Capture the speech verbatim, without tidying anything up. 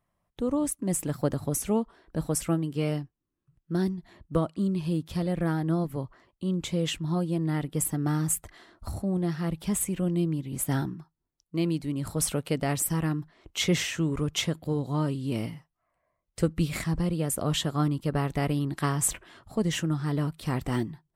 درست مثل خود خسرو به خسرو میگه من با این هیکل رعنا و این چشمهای نرگس مست خون هر کسی رو نمیریزم. نمیدونی خسرو که در سرم چه شور و چه قوقاییه. تو بیخبری از عاشقانی که بر در این قصر خودشونو هلاک کردن.